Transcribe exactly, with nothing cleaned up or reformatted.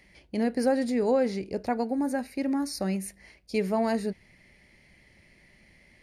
E no episódio de hoje eu trago algumas afirmações que vão ajudar